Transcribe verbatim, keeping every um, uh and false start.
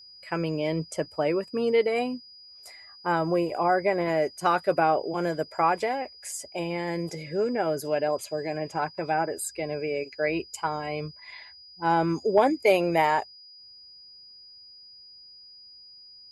coming in to play with me today. Um, we are going to talk about one of the projects, and who knows what else we're going to talk about. It's going to be a great time. Um, one thing that